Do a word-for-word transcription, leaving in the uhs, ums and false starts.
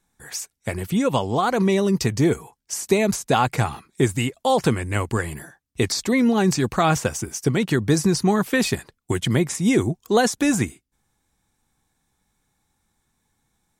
And if you have a lot of mailing to do, Stamps dot com is the ultimate no-brainer. It streamlines your processes to make your business more efficient, which makes you less busy.